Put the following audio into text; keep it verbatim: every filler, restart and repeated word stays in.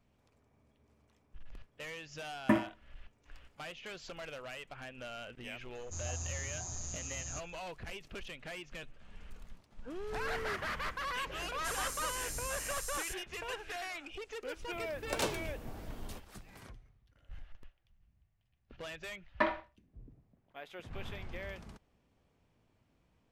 There's uh, Maestro's somewhere to the right behind the the yep. usual bed area, and then home. Oh, Kaid's pushing. Kaid's gonna. Dude, he did the thing. He did Let's the fucking do it. thing. Let's do it. Planting. Maestro's pushing. Garrett.